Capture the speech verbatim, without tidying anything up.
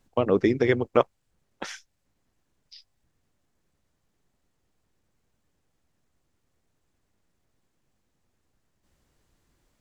quá nổi tiếng tới cái mức đó.